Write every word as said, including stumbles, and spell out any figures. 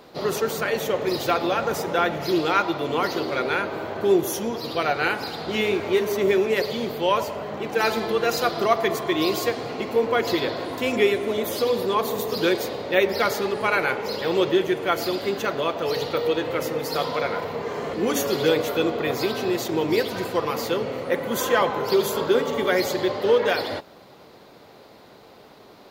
O professor sai seu aprendizado lá da cidade, de um lado do norte do Paraná, com o sul do Paraná, e, e eles se reúnem aqui em Foz e trazem toda essa troca de experiência e compartilha. Quem ganha com isso são os nossos estudantes, é a educação do Paraná. É um modelo de educação que a gente adota hoje para toda a educação do estado do Paraná. O estudante estando presente nesse momento de formação é crucial, porque o estudante que vai receber toda